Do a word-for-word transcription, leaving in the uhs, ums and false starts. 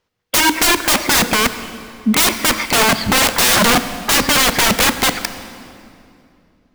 In some facilities, these systems were added as a result of this